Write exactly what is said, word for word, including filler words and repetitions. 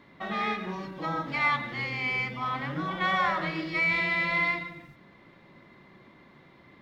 Les moutons gardés dans le moulin.